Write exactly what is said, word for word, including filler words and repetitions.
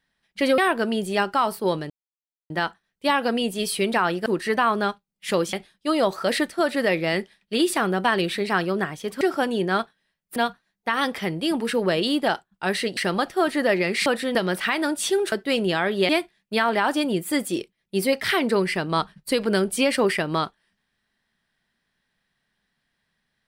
这就第二个秘籍要告诉我们的。第二个秘籍寻找一个处之道呢，首先拥有合适特质的人，理想的伴侣身上有哪些特质适合你呢？呢，答案肯定不是唯一的，而是什么特质的人特质怎么才能清楚对你而言，你要了解你自己，你最看重什么，最不能接受什么。